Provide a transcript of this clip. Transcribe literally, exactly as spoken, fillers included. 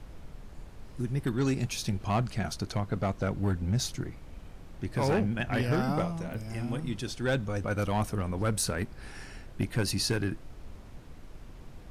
It would make a really interesting podcast to talk about that word mystery. Because oh, I, I yeah, heard about that yeah. in what you just read by, by that author on the website, because he said it